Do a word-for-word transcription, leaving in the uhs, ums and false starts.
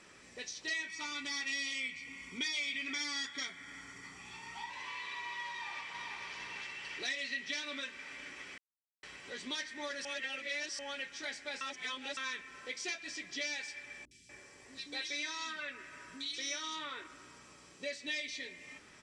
that stamps on that age, made in America. Ladies and gentlemen, there's much more to say out of this. I want to trespass on this time, except to suggest that beyond, beyond this nation,